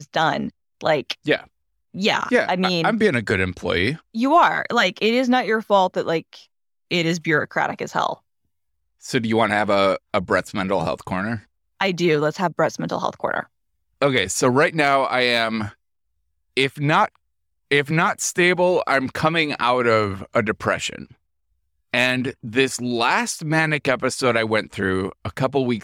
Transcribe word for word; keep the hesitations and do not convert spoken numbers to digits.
done. Like, yeah. Yeah. Yeah. I mean, I, I'm being a good employee. You are. Like, it is not your fault that, like, it is bureaucratic as hell. So do you want to have a, a Brett's Mental Health Corner? I do. Let's have Brett's Mental Health Corner. Okay. So right now I am, if not, if not stable, I'm coming out of a depression. And this last manic episode I went through a couple weeks